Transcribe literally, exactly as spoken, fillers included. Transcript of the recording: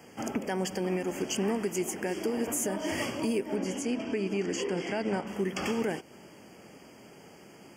потому что номеров очень много, дети готовятся, и у детей появилась, что отрадно, культура.